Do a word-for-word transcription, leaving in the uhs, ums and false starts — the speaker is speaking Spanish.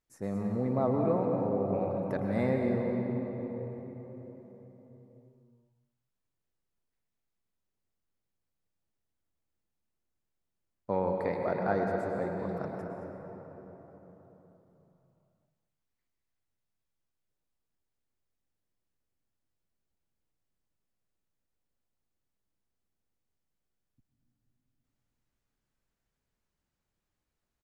¿Es muy maduro o intermedio? Ok, vale, ahí eso es súper importante.